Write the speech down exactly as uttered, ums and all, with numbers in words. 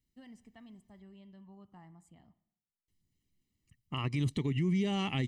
Bueno, es que también está lloviendo en Bogotá demasiado. Aquí nos tocó lluvia